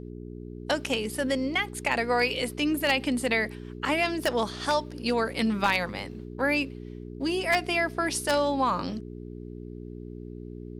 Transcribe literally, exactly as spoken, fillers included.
Okay, so the next category is things that I consider items that will help your environment, right? We are there for so long.